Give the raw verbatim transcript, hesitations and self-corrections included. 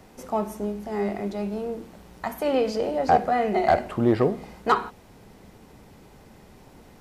Tu continues un, un jogging assez léger, là, j'ai pas une... À tous les jours? Non.